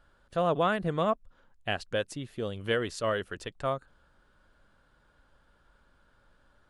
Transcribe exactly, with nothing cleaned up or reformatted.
"Shall I wind him up?" asked Betsy, feeling very sorry for Tik-Tok.